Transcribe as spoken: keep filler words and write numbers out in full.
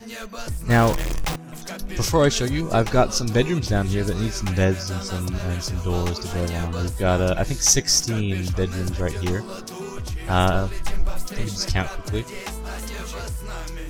Now, before I show you, I've got some bedrooms down here that need some beds and some and some doors to go along. We've got, uh, I think, sixteen bedrooms right here. Uh, let me just count quickly.